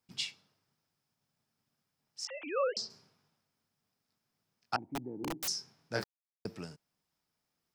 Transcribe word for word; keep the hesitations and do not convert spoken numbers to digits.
Serios? Ar fi de râs dacă te plâng.